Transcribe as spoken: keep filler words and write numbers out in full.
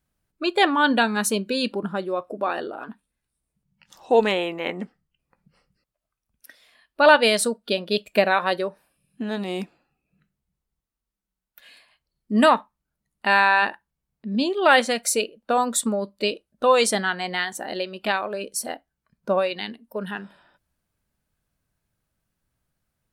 Miten Mandangasin piipunhajua kuvaillaan? Homeinen. Palavien sukkien kitkerä haju. No niin. No, ää, millaiseksi Tonks muutti toisena nenänsä, eli mikä oli se toinen, kun hän...